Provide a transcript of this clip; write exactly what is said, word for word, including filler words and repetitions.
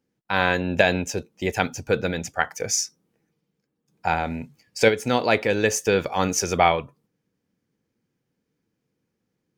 and then to the attempt to put them into practice. Um, so it's not like a list of answers about